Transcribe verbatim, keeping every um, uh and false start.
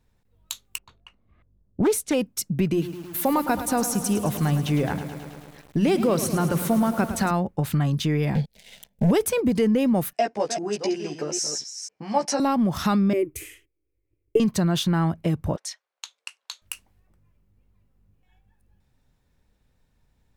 Which state be the former capital city of Nigeria? Lagos na the former capital of Nigeria. Wetin be the name of airport wey dey Lagos? Murtala Muhammed International Airport.